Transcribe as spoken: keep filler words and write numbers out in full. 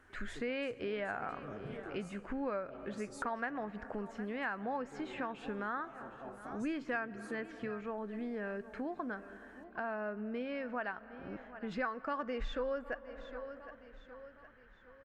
touchée et, euh, et du coup euh, j'ai quand même envie de continuer. À moi aussi je suis en chemin. Oui, j'ai un business qui aujourd'hui euh, tourne, euh, mais voilà, j'ai encore des choses